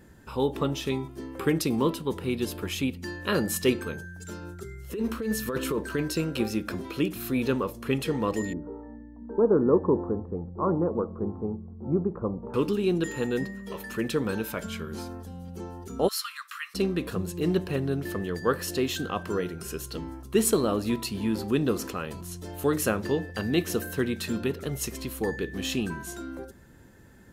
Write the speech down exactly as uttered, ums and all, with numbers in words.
hole punching, printing multiple pages per sheet, and stapling. ThinPrint's virtual printing gives you complete freedom of printer model use. Whether local printing or network printing, you become totally independent of printer manufacturers. Also, your printing becomes independent from your workstation operating system. This allows you to use Windows clients, for example, a mix of thirty-two bit and sixty-four bit machines.